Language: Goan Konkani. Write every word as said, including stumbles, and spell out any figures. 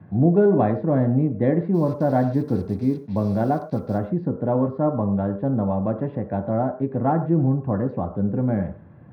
मुघल व्हायसरॉयांनी देडशीं वर्सां राज्य करतकीर बंगालाक सतराशीं सतरा वर्सा बंगालच्या नवाबाच्या शेकातळा एक राज्य म्हूण थोडें स्वातंत्र्य मेळ्ळें.